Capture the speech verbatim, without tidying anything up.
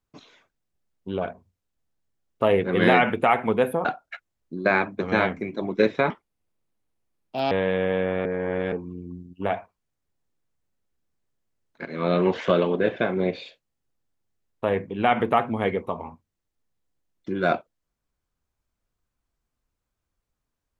لا. طيب اللاعب تمام. بتاعك مدافع؟ اللاعب بتاعك تمام. انت مدافع؟ آه... لا. يعني ولا نص ولا مدافع، ماشي. طيب اللاعب بتاعك مهاجم طبعا؟ لا.